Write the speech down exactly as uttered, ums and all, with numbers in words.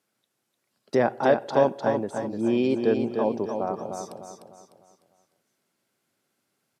Der Albtraum eines jeden Autofahrers.